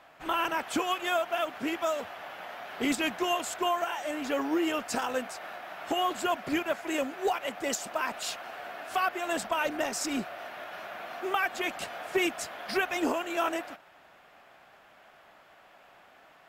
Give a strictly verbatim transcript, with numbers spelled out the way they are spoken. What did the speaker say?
Man, I told you about people. He's a goal scorer and he's a real talent. Holds up beautifully, and what a dispatch. Fabulous by Messi. Magic feet, dripping honey on it.